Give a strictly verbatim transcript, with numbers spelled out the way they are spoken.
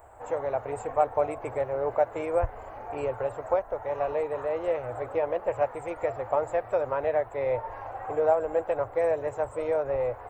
Que la principal política es la educativa y el presupuesto, que es la ley de leyes, efectivamente ratifica ese concepto, de manera que indudablemente nos queda el desafío de